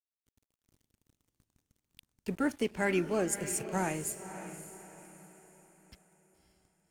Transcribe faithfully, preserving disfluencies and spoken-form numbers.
The birthday party was a surprise.